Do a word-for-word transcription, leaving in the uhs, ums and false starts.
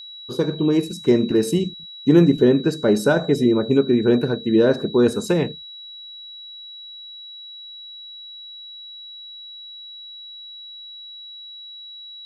O sea que tú me dices que entre sí tienen diferentes paisajes y me imagino que diferentes actividades que puedes hacer.